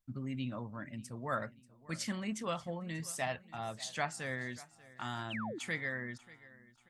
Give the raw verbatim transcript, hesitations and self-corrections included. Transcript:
bleeding over into work, which can lead to a whole new set of stressors, um, triggers,